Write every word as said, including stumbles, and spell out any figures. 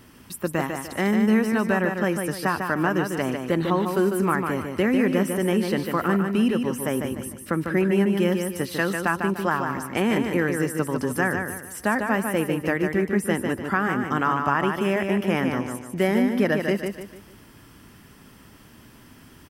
The best, and there's no better place to shop for Mother's Day than Whole Foods Market. They're your destination for unbeatable savings, from premium gifts to show-stopping flowers and irresistible desserts. Start by saving thirty-three percent with Prime on all body care and candles. Then get a fifty